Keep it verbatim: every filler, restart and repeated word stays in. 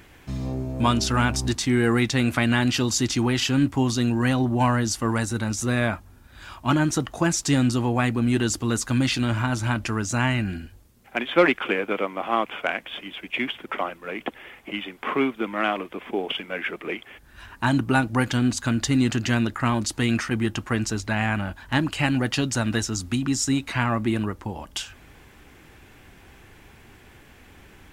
Montserrat's deteriorating financial situation posing real worries for residents there. Unanswered questions over why Bermuda's police commissioner has had to resign. And it's very clear that on the hard facts, he's reduced the crime rate, he's improved the morale of the force immeasurably. And Black Britons continue to join the crowds paying tribute to Princess Diana. I'm Ken Richards and this is B B C Caribbean Report.